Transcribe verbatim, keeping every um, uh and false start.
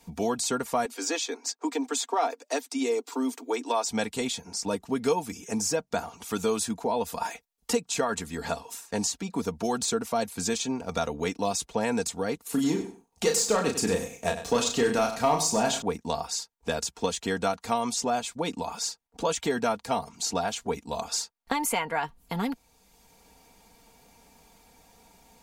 Board-certified physicians who can prescribe F D A-approved weight loss medications like Wegovy and Zepbound for those who qualify. Take charge of your health and speak with a board-certified physician about a weight loss plan that's right for you. Get started today at plushcare.com slash weight loss. That's plushcare.com slash weight loss. plushcare.com slash weight loss. I'm Sandra, and I'm